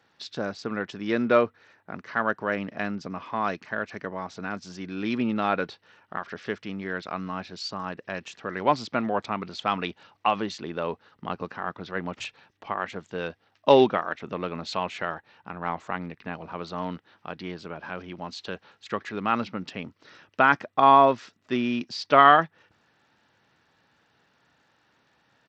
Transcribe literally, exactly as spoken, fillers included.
uh, similar to the Indo, and Carrick Rain ends on a high. Caretaker Boston Anstey leaving United after fifteen years on United's side edge thoroughly. He wants to spend more time with his family. Obviously, though, Michael Carrick was very much part of the old guard of the Ole Gunnar Solskjaer, and Ralph Rangnick now will have his own ideas about how he wants to structure the management team. Back of the Star,